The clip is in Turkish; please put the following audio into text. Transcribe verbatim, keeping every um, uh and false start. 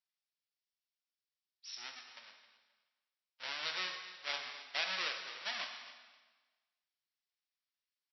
Size onları ben, ben de yapıyorum ama